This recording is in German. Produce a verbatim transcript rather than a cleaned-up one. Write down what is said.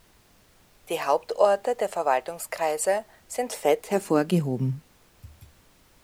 Die Hauptorte der Verwaltungskreise sind fett hervorgehoben.